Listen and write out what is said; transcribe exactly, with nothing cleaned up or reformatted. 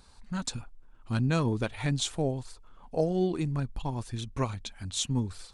matter. I know that henceforth all in my path is bright and smooth.